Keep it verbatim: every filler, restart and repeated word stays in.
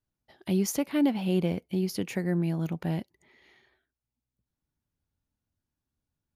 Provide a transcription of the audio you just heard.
I used to kind of hate it. It used to trigger me a little bit.